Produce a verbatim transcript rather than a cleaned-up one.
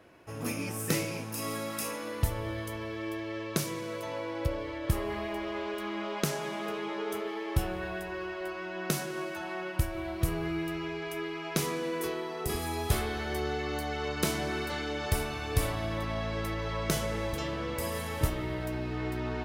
We see.